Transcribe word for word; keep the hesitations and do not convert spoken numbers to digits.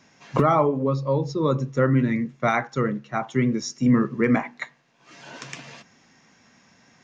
Grau was also a determining factor in capturing the steamer "Rimac".